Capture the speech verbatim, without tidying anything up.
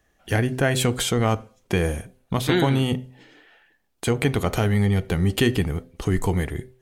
やりたい職種があって、まあ、そこに条件とかタイミングによっては未経験で飛び込める